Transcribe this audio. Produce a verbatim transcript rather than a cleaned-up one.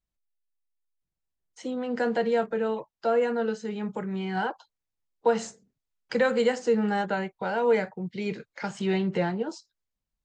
Sí, me encantaría, pero todavía no lo sé bien por mi edad. Pues creo que ya estoy en una edad adecuada, voy a cumplir casi veinte años.